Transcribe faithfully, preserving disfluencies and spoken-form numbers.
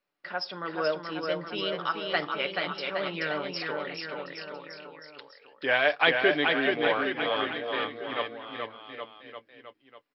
customer loyalty and being authentic and telling your own story. Yeah, I, I couldn't agree more. You know, you know, you know, you know, you know, you know.